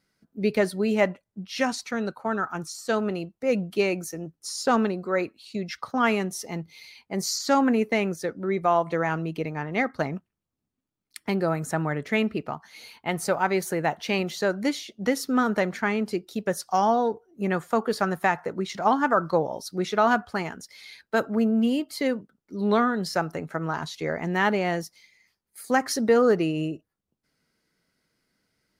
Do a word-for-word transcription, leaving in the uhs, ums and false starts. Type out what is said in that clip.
because we had just turned the corner on so many big gigs and so many great, huge clients and, and so many things that revolved around me getting on an airplane and going somewhere to train people. And so obviously that changed. So this, this month, I'm trying to keep us all, you know, focused on the fact that we should all have our goals. We should all have plans, but we need to learn something from last year. And that is flexibility